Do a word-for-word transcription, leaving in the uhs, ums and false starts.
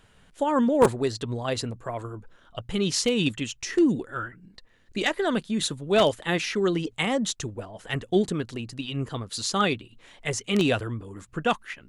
Far more of wisdom lies in the proverb, "A penny saved is two earned." The economic use of wealth as surely adds to wealth and ultimately to the income of society as any other mode of production.